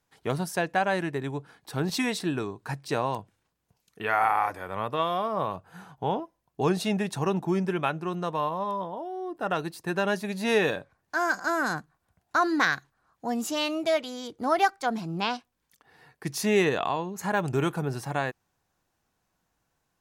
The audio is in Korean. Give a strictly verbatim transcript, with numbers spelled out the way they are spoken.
여섯 살 딸아이를 데리고 전시회실로 갔죠. 야, 대단하다. 어? 원시인들이 저런 고인들을 만들었나 봐. 어, 딸아, 그치? 대단하지, 그치? 응, 응. 엄마, 원시인들이 노력 좀 했네. 그치? 아우, 사람은 노력하면서 살아야